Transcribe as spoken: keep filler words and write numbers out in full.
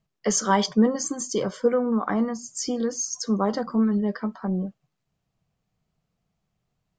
Es reicht mindestens die Erfüllung nur eines Zieles zum Weiterkommen in der Kampagne.